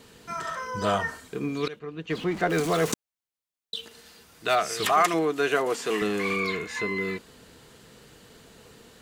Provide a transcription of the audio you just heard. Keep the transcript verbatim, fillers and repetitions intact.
Da. Îmi reproduce foi care zboară. Da, super. La anul deja o să-l să-l